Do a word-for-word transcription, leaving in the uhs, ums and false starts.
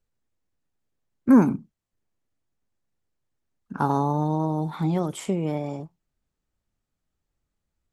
嗯，哦，很有趣耶。